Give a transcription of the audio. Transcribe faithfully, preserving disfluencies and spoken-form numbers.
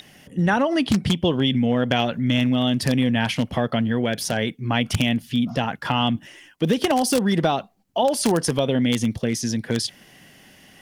Not only can people read more about Manuel Antonio National Park on your website, my tan feet dot com, but they can also read about all sorts of other amazing places in Costa Rica.